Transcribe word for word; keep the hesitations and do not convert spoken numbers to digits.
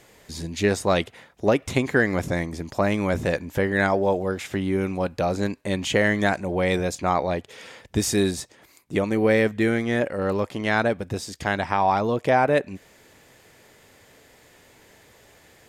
and just like like tinkering with things and playing with it and figuring out what works for you and what doesn't, and sharing that in a way that's not like this is the only way of doing it or looking at it, but this is kind of how I look at it. And